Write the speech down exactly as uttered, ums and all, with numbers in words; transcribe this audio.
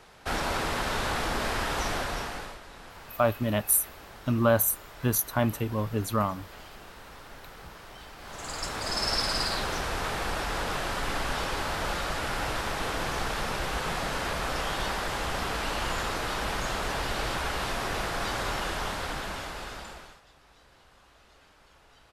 Five minutes, unless this timetable is wrong.